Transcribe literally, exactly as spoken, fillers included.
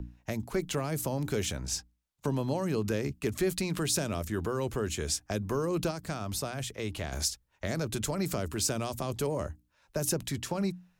and quick-dry foam cushions. For Memorial Day, get fifteen percent off your Burrow purchase at burrow.com slash ACAST and up to twenty-five percent off outdoor. That's up to twenty